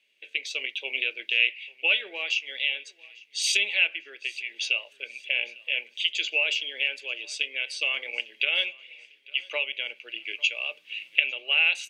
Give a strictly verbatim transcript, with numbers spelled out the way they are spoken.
I think somebody told me the other day, while you're washing your hands, sing happy birthday to yourself. And, and, and keep just washing your hands while you sing that song. And when you're done, you've probably done a pretty good job. And the last